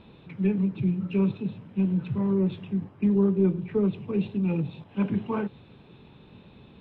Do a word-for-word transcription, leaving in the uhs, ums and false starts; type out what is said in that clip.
commitment to justice and inspire us to be worthy of the trust placed in us. Happy Flag